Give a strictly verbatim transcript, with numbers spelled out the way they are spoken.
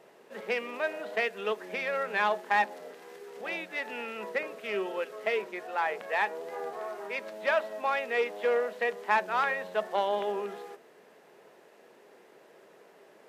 Him and said, look here now, Pat, we didn't think you would take it like that. It's just my nature, said Pat, I suppose.